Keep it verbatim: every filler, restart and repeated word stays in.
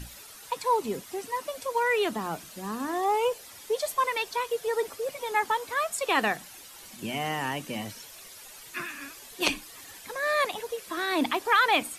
I told you, there's nothing to worry about, right? We just want to make Jackie feel included in our fun times together. Yeah, I guess. Come on, it'll be fine, I promise.